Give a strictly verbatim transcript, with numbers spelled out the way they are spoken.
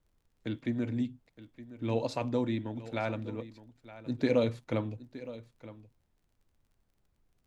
البريمير ليج، اللي هو اصعب دوري موجود في العالم دلوقتي. انت ايه رايك في الكلام ده؟